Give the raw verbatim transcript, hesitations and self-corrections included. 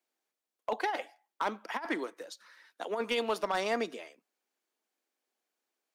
Okay, I'm happy with this. That one game was the Miami game.